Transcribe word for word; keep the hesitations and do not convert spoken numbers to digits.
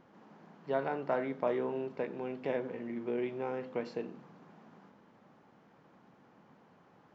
Jalan Tari Payong Stagmont Camp and Riverina Crescent